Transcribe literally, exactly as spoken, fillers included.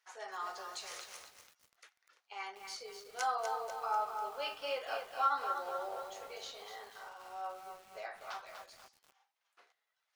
the knowledge of the truth, and to know of the wicked, abominable tradition of their fathers.